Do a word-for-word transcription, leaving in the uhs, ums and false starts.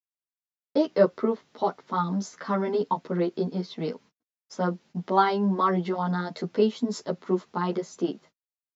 Egg-approved pot farms currently operate in Israel, supplying marijuana to patients approved by the state.